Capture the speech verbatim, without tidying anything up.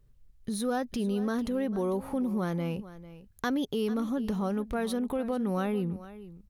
যোৱা তিনি মাহ ধৰি বৰষুণ হোৱা নাই। আমি এই মাহত ধন উপাৰ্জন কৰিব নোৱাৰিম।